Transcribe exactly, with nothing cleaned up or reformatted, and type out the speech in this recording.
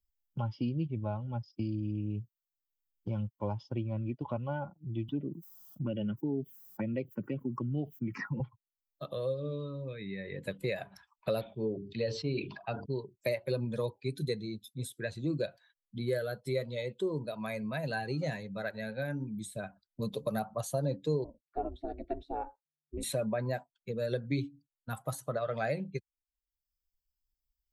Masih ini sih Bang, masih yang kelas ringan gitu karena jujur badan aku pendek tapi aku gemuk gitu. Oh iya ya, tapi ya kalau aku lihat sih, aku kayak film Rocky itu jadi inspirasi juga. Dia latihannya itu nggak main-main larinya, ibaratnya kan bisa untuk pernapasan itu. Kalau misalnya kita bisa bisa banyak, ibarat lebih nafas pada orang lain, kita